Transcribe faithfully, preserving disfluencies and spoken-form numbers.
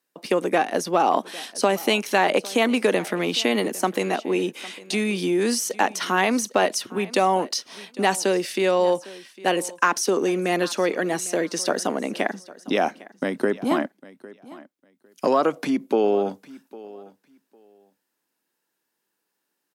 peel the gut as well. So I think that it can be good information, and it's something that we do use at times, but we don't necessarily feel that it's absolutely mandatory or necessary to start someone in care. Yeah, right. Great point. Yeah. Great point. A lot of people